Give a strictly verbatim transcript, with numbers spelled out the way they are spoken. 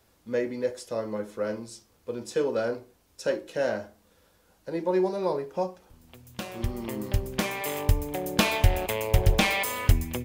Maybe next time, my friends. But until then, take care. Anybody want a lollipop? Mm.